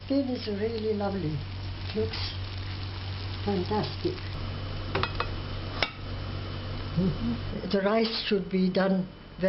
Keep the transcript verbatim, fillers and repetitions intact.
This is really lovely. Looks fantastic. Mm-hmm. The rice should be done